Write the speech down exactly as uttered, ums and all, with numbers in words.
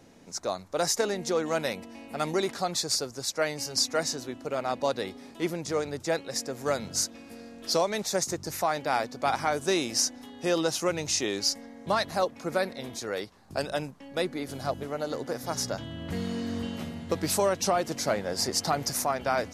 It's gone. But I still enjoy running, and I'm really conscious of the strains and stresses we put on our body, even during the gentlest of runs. So I'm interested to find out about how these heel-less running shoes might help prevent injury and, and maybe even help me run a little bit faster. But before I try the trainers, it's time to find out